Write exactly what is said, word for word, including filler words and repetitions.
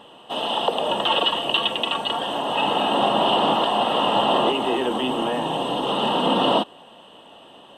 Hate to hit a beaten man.